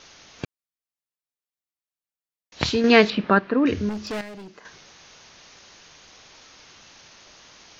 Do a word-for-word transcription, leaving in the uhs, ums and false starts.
Щенячий патруль. Метеорит.